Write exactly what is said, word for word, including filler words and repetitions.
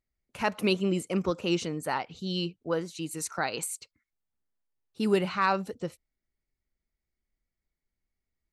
kept making these implications that he was Jesus Christ, he would have the